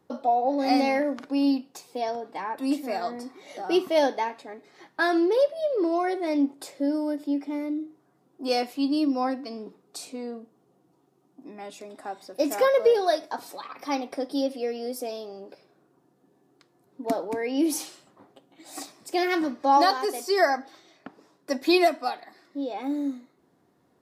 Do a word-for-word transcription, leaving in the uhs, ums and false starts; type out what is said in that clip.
a ball in and there. We failed that we turn. We failed. So. We failed that turn. Um, maybe more than two if you can. Yeah, if you need more than two measuring cups of it's chocolate. It's going to be like a flat kind of cookie if you're using what we're using. It's going to have a ball. Not the syrup. The peanut butter. Yeah.